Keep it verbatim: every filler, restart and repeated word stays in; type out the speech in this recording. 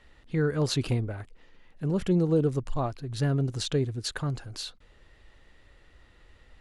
Here Elsie came back, and lifting the lid of the pot, examined the state of its contents.